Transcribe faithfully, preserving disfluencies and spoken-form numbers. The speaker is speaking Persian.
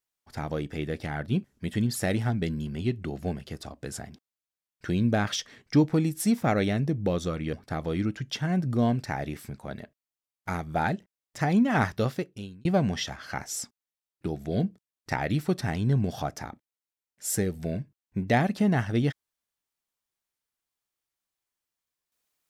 محتوایی پیدا کردیم میتونیم سری هم به نیمه دوم کتاب بزنیم. تو این بخش جو پولیتزی فرایند بازاری محتوایی رو تو چند گام تعریف میکنه. اول، تعیین اهداف عینی و مشخص. دوم، تعریف و تعیین مخاطب. سوم، درک نحوه